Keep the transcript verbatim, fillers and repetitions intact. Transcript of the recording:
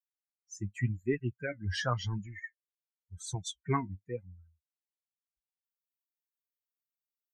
C'est une véritable charge indue, au sens plein du terme.